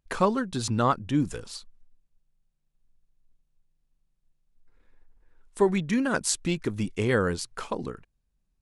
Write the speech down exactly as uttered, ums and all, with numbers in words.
Color does not do this. For we do not speak of the air as colored,